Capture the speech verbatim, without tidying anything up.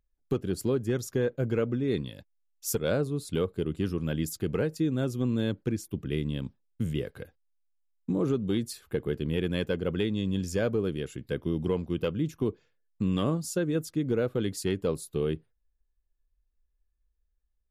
Потрясло дерзкое ограбление, сразу с легкой руки журналистской братьи, названное преступлением века. Может быть, в какой-то мере на это ограбление нельзя было вешать такую громкую табличку, но советский граф Алексей Толстой